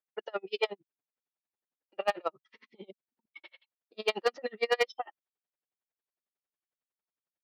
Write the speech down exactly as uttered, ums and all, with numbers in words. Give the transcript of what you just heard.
Yo también, raro. Y entonces en el video ella